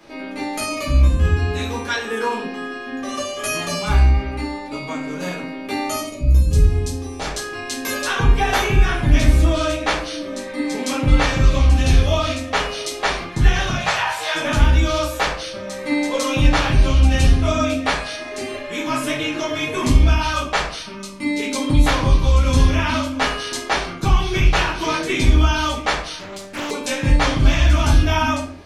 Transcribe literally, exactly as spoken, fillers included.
Tengo Calderón, Don Omar, Los Bandoleros. Aunque digan que soy un bandolero donde voy, le doy gracias a Dios por hoy estar donde estoy. Y voy a seguir con mi tumbao y con mis ojos colorados, con mi gato activado.